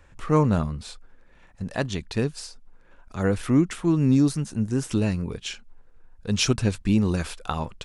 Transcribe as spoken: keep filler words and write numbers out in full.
Pronouns and adjectives are a fruitful nuisance in this language and should have been left out.